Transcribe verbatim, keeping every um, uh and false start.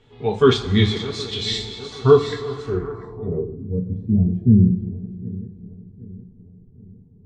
Well, first, the music is just perfect for, you know, what you see on the screen.